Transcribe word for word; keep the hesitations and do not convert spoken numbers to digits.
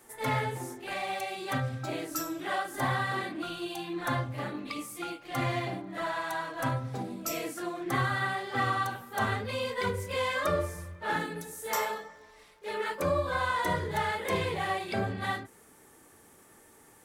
Se esqueia, és un gros animal que en bicicleta va. És un elefant i doncs què us penseu? Té una cua al darrere i una...